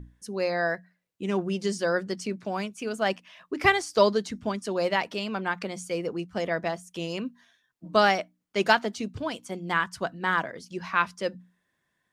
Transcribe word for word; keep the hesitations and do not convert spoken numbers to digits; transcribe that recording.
where, you know, we deserved the two points. He was like, we kind of stole the two points away that game. I'm not going to say that we played our best game, but they got the two points, and that's what matters. You have to